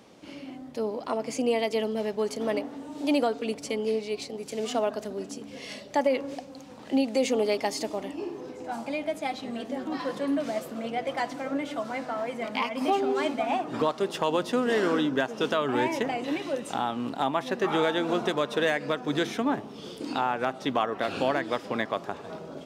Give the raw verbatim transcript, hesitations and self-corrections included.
তো আমাকে সিনিয়ররা যেরকমভাবে বলছেন, মানে যিনি গল্প লিখছেন, যিনি ডিরেকশন দিচ্ছেন, আমি সবার কথা বলছি, তাদের নির্দেশ অনুযায়ী কাজটা করার। তো আঙ্কেলের কাছে আসি, মেয়ে তো এখন প্রচণ্ড ব্যস্ত, মেগাতে কাজ করার মানে সময় পাওয়াই যায় না, সময় দেয়? গত ছ বছরের ওই ব্যস্ততাও রয়েছে। আমার সাথে যোগাযোগ বলতে বছরে একবার পুজোর সময় আর রাত্রি বারোটার পর একবার ফোনে কথা হয়।